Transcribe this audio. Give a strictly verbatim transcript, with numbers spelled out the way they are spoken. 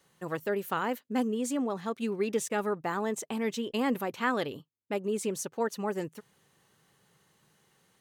Over thirty-five, magnesium will help you rediscover balance, energy, and vitality. Magnesium supports more than three